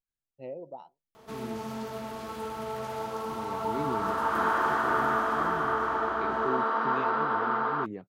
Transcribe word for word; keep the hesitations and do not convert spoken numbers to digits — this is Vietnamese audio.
thế của bạn. Ừ. Kiểu tôi nghe nó là văn hóa người Nhật